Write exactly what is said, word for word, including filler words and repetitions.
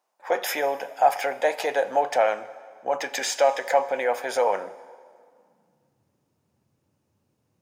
Whitfield, after a decade at Motown, wanted to start a company of his own.